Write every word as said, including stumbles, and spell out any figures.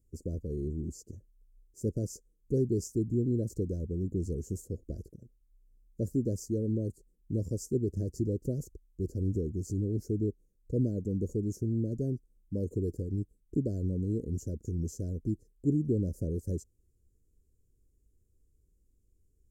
از وقایع روز کرد. سپس گاهی به استودیو میرفت تا درباره گزارش صحبت کنه. وقتی دستیار مایک ناخواسته به تعطیلات رفت، بتانی جایگزین اون شد و تا مردم به خودشون اومدن، مایک و بتانی تو برنامه امشب جنوب شرقی گروهی دو نفره تشکیل